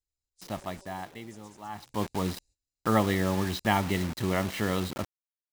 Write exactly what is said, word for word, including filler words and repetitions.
stuff like that. Maybe the last book was earlier. We're just now getting to it. I'm sure it was a